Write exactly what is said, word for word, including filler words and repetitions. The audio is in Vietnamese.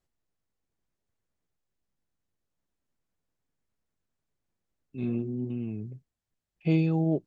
Ừm, theo